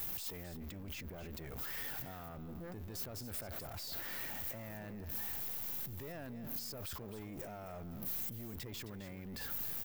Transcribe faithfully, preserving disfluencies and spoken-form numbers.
Understand, do what you got to do. Um, th- this doesn't affect us. And then subsequently, um, you and Tasha were named